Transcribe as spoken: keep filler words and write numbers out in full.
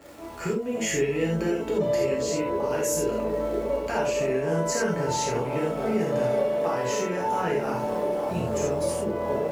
昆明学院的冬天是白色的，大雪让整个校园变得白雪皑皑，映着曙光。